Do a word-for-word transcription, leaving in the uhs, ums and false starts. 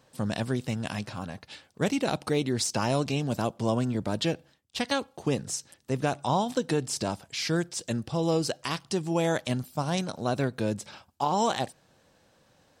from everything iconic. Ready to upgrade your style game without blowing your budget? Check out Quince. They've got all the good stuff, shirts and polos, activewear, and fine leather goods, all at